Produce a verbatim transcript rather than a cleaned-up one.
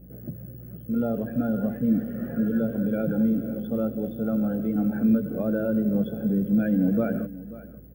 بسم الله الرحمن الرحيم. الحمد لله رب العالمين، والصلاة والسلام على نبينا محمد وعلى آله وصحبه أجمعين، وبعد.